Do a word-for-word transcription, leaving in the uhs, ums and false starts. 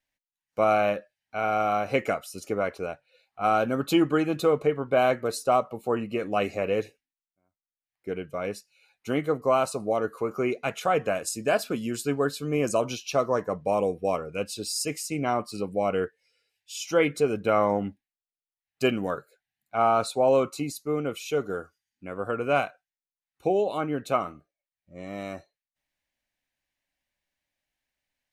but uh, hiccups. Let's get back to that. Uh, number two, breathe into a paper bag, but stop before you get lightheaded. Good advice. Drink a glass of water quickly. I tried that. See, that's what usually works for me is I'll just chug like a bottle of water. That's just sixteen ounces of water straight to the dome. Didn't work. Uh, swallow a teaspoon of sugar. Never heard of that. Pull on your tongue. Eh.